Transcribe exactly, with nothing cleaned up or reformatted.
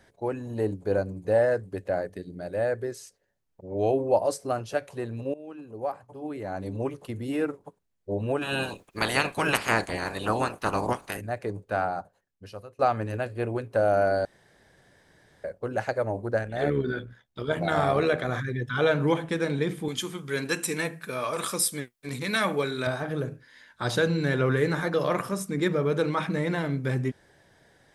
كل البراندات بتاعت الملابس. وهو اصلا شكل المول لوحده، يعني مول كبير ومول مليان كل حاجة. يعني اللي هو انت لو رحت هناك انت مش هتطلع من هناك غير وانت كل حاجة موجودة هناك. حلو ده. طب احنا هقول لك على حاجة، تعالى نروح كده نلف ونشوف البراندات هناك ارخص من هنا ولا اغلى، عشان لو لقينا حاجة ارخص نجيبها بدل ما احنا هنا مبهدلين.